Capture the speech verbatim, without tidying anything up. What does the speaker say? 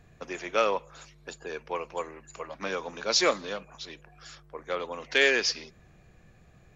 notificado este, por, por, por los medios de comunicación, digamos, sí, porque hablo con ustedes y